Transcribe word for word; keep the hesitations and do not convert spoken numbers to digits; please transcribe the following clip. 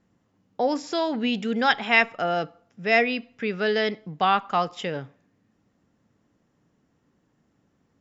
also we do not have a very prevalent bar culture